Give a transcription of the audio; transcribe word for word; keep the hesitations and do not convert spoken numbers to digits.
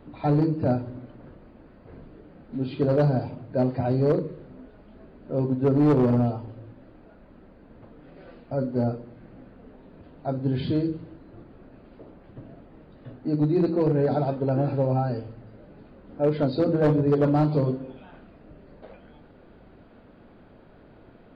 xalinta mushkiladaha gaalkacyood oo gudoomiyay wana hadda Cabdirashiid iyo gudiyada ka horeeyay Cali Cabdullaahi madaxda wahaay hawshan soo dhawaaday dhamaantood